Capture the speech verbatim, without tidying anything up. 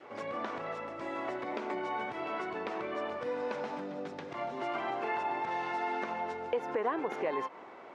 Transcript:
Esperamos que al